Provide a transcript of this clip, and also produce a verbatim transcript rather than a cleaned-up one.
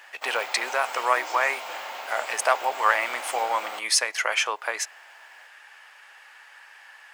Did I do that the right way? Or is that what we're aiming for when you say threshold pace?